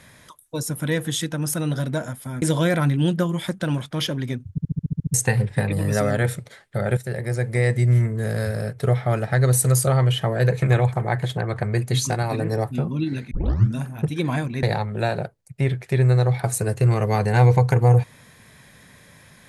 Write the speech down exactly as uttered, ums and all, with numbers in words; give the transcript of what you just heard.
سفريه في الشتاء مثلا غردقه، فعايز اغير عن المود ده واروح حته انا ما رحتهاش قبل كده. تستاهل فعلا حاجه يعني، لو مثلا. عرفت لو عرفت الاجازه الجايه دي إن- آه، تروحها ولا حاجه. بس انا الصراحه مش هوعدك اني اروحها معاك عشان انا ما كملتش سنه كنت على اني لسه روحتها. اقول لك الكلام ده، هتيجي معايا ولا ايه يا الدنيا؟ عم لا لا، كتير كتير ان انا اروحها في سنتين ورا بعض يعني. انا بفكر بقى اروح